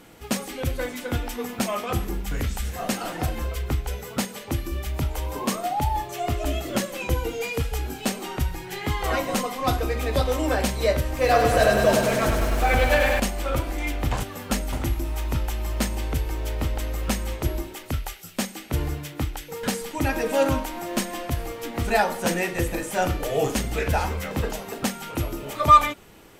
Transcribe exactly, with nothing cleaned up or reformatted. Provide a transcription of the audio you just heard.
Che era questa randomica. Fai vedere. Saluti. Spune adevărul. Vreau să ne destresăm. O, super, da.